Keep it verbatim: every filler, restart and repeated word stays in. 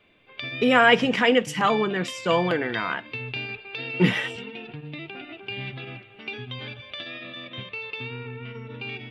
Yeah, I can kind of tell when they're stolen or not.